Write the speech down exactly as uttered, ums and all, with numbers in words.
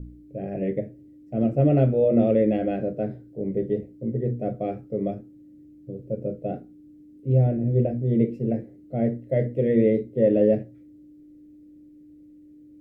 tähän. Eli samana vuonna oli nämä tota, kumpikin, kumpikin tapahtuma. Mutta tota, ihan hyvillä fiiliksillä kaikki, kaikki oli liikkeellä ja